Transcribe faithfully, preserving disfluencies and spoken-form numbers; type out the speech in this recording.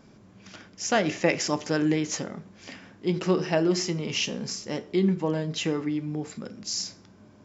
Side effects of the latter include hallucinations and involuntary movements.